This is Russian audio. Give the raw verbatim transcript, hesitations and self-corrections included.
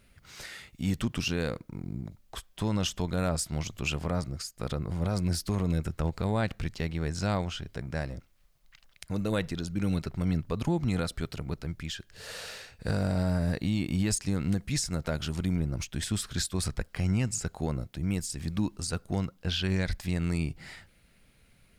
И тут уже кто на что гораздо может уже в разных сторон, в разные стороны это толковать, притягивать за уши и так далее. Вот давайте разберем этот момент подробнее, раз Петр об этом пишет. И если написано также в Римлянам, что Иисус Христос – это конец закона, то имеется в виду закон жертвенный.